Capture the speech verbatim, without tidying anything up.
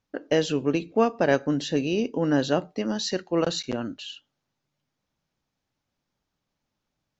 És obliqua per aconseguir unes òptimes circulacions.